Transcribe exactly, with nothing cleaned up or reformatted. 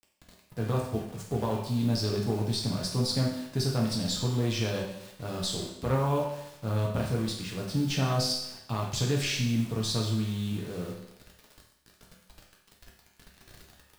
tak byla v Pobaltí mezi Litvou, Lotyšskem a Estonskem. Ty se tam nicméně shodly, že uh, jsou pro, uh, preferují spíš letní čas a především prosazují uh,